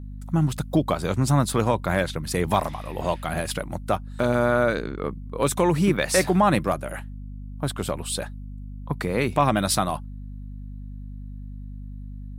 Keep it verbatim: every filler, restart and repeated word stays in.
Mä en muista kuka se. Jos mä sanon, että se oli Håkan Hellström, se ei varmaan ollut Håkan Hellström, mutta... Öö, olisiko ollut Hives? Ei kun Money Brother. Olisiko se ollut se? Okei. Okay. Paha mennä sanoa.